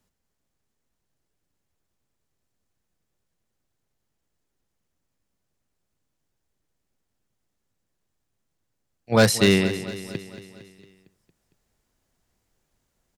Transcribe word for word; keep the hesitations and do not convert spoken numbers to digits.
Ouais, c'est